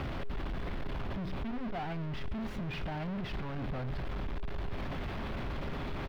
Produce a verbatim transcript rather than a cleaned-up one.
Ich bin über einen spitzen Stein gestolpert.